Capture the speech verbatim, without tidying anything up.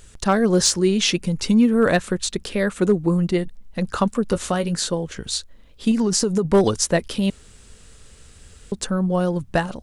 Tirelessly, she continued her efforts to care for the wounded and comfort the fighting soldiers, heedless of the bullets that came from the turmoil of battle.